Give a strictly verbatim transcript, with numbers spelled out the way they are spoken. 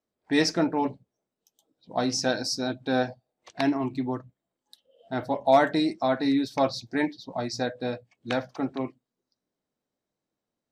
pace control. So I set, set uh, N on keyboard. And for R T, R T used for sprint, so I set uh, left control.